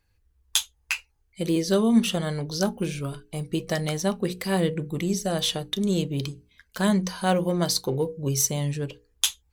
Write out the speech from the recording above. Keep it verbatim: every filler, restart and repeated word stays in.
Erizooba omushana niguza kujwa empeta neeza kuhika ahari diguri za ashatu n'ibiri kandi tihariho masiko g'okugwisa enjura.